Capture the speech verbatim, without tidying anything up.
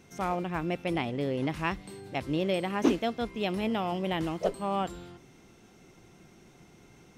เฝ้านะคะไม่ไปไหนเลยนะคะแบบนี้เลยนะคะสิ่งที่ต้องเตรียมให้น้องเวลาน้องจะคลอด